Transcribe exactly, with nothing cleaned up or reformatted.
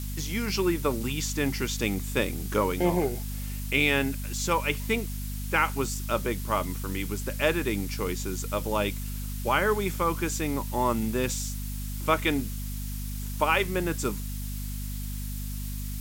is usually the least interesting thing going mm-hmm. on. And so I think that was a big problem for me, was the editing choices of, like, why are we focusing on this fucking five minutes of